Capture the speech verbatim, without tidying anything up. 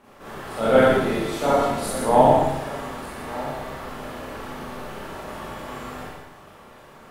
So don't get the instructions wrong.